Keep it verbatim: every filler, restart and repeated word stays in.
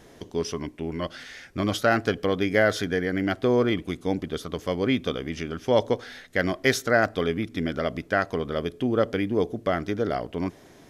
corso notturno. Nonostante il prodigarsi dei rianimatori, il cui compito è stato favorito dai vigili del fuoco, che hanno estratto le vittime dall'abitacolo della vettura, per i due occupanti dell'auto non